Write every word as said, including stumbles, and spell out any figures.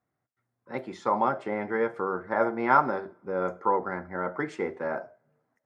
Thank you so much, Andrea, for having me on the, the program here. I appreciate that.